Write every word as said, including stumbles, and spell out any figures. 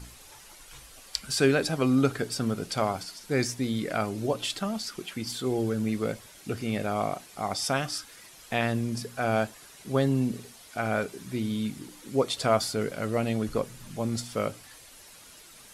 So let's have a look at some of the tasks. There's the uh, watch task, which we saw when we were looking at our, our S A S. And uh, when uh, the watch tasks are, are running, we've got ones for